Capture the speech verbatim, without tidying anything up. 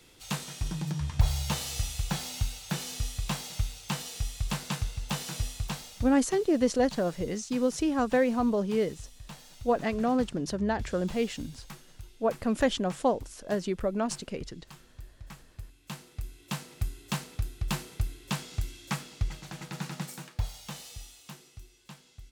When I send you this letter of his, you will see how very humble he is, what acknowledgments of natural impatience, what confession of faults, as you prognosticated.